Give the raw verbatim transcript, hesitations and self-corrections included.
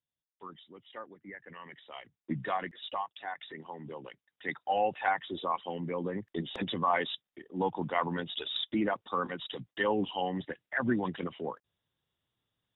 First, let's start with the economic side. We've got to stop taxing home building. Take all taxes off home building, incentivize local governments to speed up permits, to build homes that everyone can afford.